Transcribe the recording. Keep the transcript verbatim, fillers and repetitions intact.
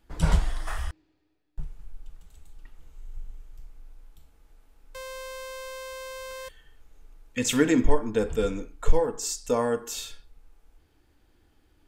It's really important that the chords start